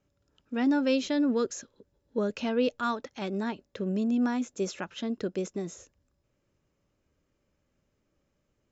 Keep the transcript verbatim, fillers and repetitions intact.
renovation works were carried out at night to minimise disruption to business.